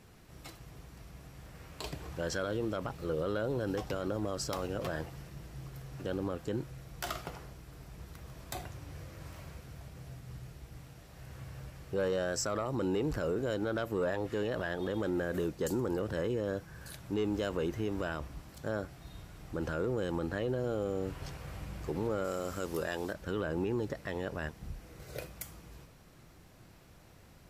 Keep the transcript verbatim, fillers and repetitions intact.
Rồi sau đó chúng ta bắt lửa lớn lên để cho nó mau sôi các bạn, cho nó mau chín. Rồi à, sau đó mình nếm thử coi nó đã vừa ăn chưa các bạn, để mình à, điều chỉnh, mình có thể à, nêm gia vị thêm vào. À, mình thử mà mình thấy nó cũng à, hơi vừa ăn đó, thử lại miếng nó chắc ăn các bạn.